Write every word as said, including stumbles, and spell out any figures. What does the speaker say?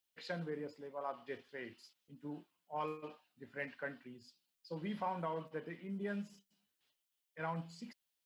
various level of death rates into all different countries. So we found out that the Indians, around six